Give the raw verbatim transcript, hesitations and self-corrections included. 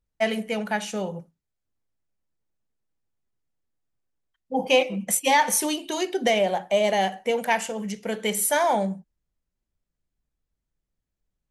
Ellen tem um cachorro? Porque se, é- se o intuito dela era ter um cachorro de proteção,